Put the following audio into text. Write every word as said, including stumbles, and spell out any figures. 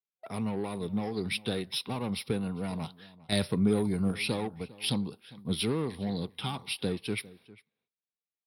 I know a lot of the northern states, a lot of them spending around a half a million or so, but some of the, Missouri is one of the top states. There's